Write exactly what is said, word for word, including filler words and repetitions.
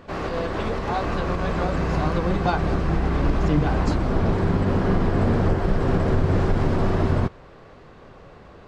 A few out kilometers on the way back. See that.